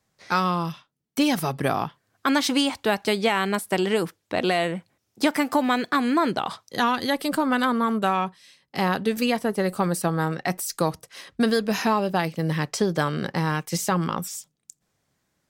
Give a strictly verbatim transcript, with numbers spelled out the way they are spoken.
Ja, ah, det var bra. Annars vet du att jag gärna ställer upp. Eller jag kan komma en annan dag. Ja, jag kan komma en annan dag. Eh, du vet att det kommer som en, ett skott. Men vi behöver verkligen den här tiden eh, tillsammans.